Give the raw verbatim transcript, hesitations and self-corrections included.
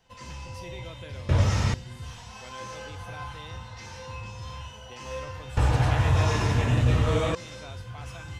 Chirigotero. Bueno, esos disfraces de modelos con sus pasan